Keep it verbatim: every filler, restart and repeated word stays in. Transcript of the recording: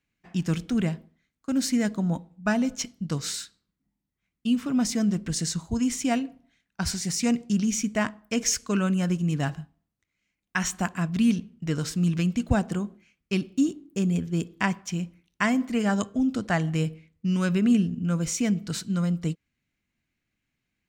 y tortura, conocida como Valech dos. Información del proceso judicial, asociación ilícita ex Colonia Dignidad. Hasta abril de dos mil veinticuatro, el I N D H ha entregado un total de nueve mil novecientos noventa y cuatro